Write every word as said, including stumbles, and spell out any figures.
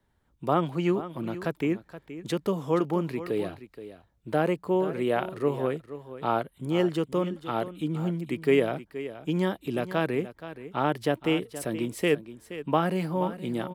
ᱵᱟᱝ ᱦᱩᱭᱩᱜ ᱚᱱᱟ ᱠᱷᱟᱹᱛᱤᱨ ᱡᱚᱛᱚ ᱦᱚᱲ ᱵᱚᱱ ᱨᱤᱠᱟᱹᱭᱟ ᱫᱟᱨᱮ ᱠᱚ ᱨᱮᱭᱟᱜ ᱨᱚᱦᱚᱭ ᱟᱨ ᱧᱮᱞ ᱡᱚᱛᱚᱱ ᱟᱨ ᱤᱧᱦᱚᱧ ᱨᱤᱠᱟᱹᱭᱟ ᱤᱧᱟᱹᱜ ᱮᱞᱟᱠᱟ ᱨᱮ ᱟᱨ ᱡᱟᱛᱮ ᱥᱟᱺᱜᱤᱧ ᱥᱮᱫ ᱵᱟᱦᱨᱮ ᱦᱚᱸ ᱤᱧᱟᱹᱜ